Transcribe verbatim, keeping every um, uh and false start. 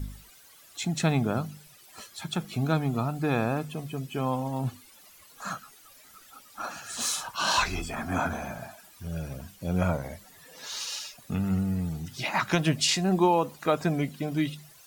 칭찬인가요? 살짝 긴가민가 한데 점점점. 아, 이게 애매하네. 네, 애매하네. 음, 약간 좀 치는 것 같은 느낌도